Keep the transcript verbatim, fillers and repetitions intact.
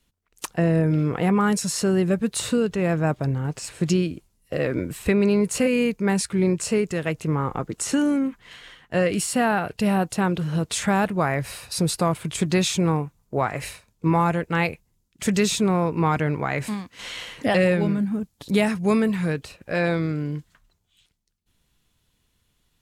Øhm, og jeg er meget interesseret i, hvad betyder det at være Banat? Fordi øhm, femininitet, maskulinitet, det er rigtig meget op i tiden. Øh, især det her term, der hedder tradwife, som står for traditional wife. Modern, nej, traditional modern wife. Mm. Ja, øhm, womanhood. Ja, womanhood. Øhm,